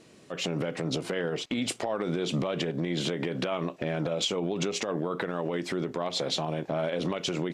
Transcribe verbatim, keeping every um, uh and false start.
and Veterans Affairs. Each part of this budget needs to get done, and uh, so we'll just start working our way through the process on it uh, as much as we